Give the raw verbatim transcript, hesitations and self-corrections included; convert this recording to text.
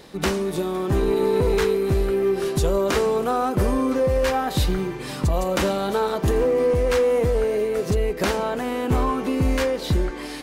দুজনে চলো না ঘুরে আসি অজানাতে, যেখানে নদী এসে